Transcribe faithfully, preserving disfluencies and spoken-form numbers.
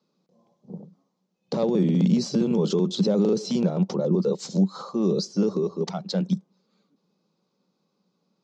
它位于伊斯诺州芝加哥西南普莱洛的福克斯河河畔占地。